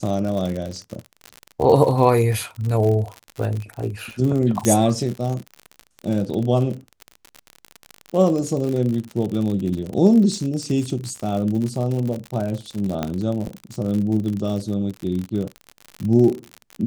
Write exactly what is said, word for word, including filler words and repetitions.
sahne var gerçekten. Oh, hayır. No. Belki hayır. Değil mi? Asla. Gerçekten evet o bana, bana da sanırım en büyük problem o geliyor. Onun dışında şeyi çok isterdim. Bunu sanırım ben paylaşmıştım daha önce ama sanırım burada bir daha söylemek gerekiyor. Bu